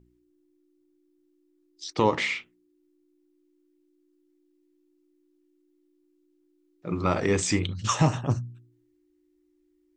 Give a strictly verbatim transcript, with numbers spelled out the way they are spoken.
ستار. لا، ياسين.